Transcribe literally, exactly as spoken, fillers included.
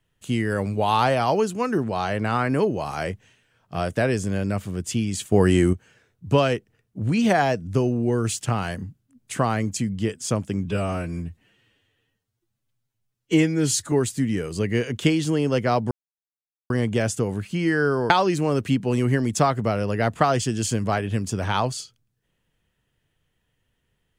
here and why. I always wondered why, and now I know why, uh, if that isn't enough of a tease for you. But we had the worst time trying to get something done in the Score Studios. Like occasionally, like I'll bring a guest over here, or Allie's one of the people, and you'll hear me talk about it. Like I probably should have just invited him to the house.